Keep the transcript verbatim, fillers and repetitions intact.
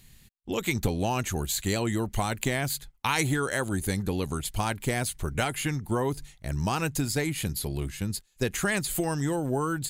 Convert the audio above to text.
Looking to launch or scale your podcast? I Hear Everything delivers podcast production, growth, and monetization solutions that transform your words